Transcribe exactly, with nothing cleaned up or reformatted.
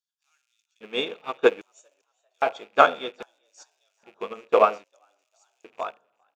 Yemeği hak ediyorsun. Gerçekten yeteneklisin. Bu konu mütevazi ifade.